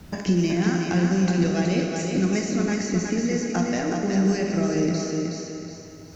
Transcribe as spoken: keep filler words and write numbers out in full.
A Crinea, alguns llogarets només són accessibles a peu o en dues rodes.